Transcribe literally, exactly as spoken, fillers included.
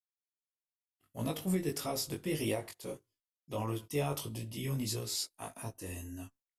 On a trouvé des traces de périacte dans le théâtre de Dionysos à Athènes.